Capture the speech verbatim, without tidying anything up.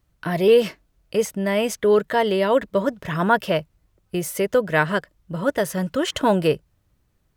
अरे, इस नए स्टोर का लेआउट बहुत भ्रामक है। इससे तो ग्राहक बहुत असंतुष्ट होंगे।